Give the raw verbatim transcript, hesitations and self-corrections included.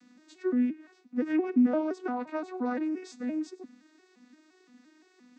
street. If you would know it's Malcast writing these things.